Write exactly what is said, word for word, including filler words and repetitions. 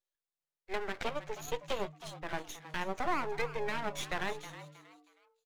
لما كانت الست ما بتشتغلش، انا طبعا ضد انها ما تشتغلش،